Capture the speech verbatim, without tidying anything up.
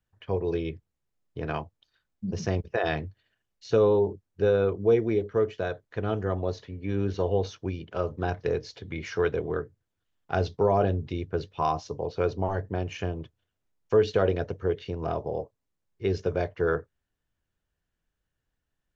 totally, you know, the same thing. So the way we approached that conundrum was to use a whole suite of methods to be sure that we're as broad and deep as possible. So as Mark mentioned, first starting at the protein level, is the vector